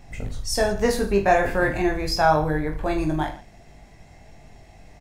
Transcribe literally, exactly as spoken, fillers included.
options. So this would be better for an interview style where you're pointing the mic.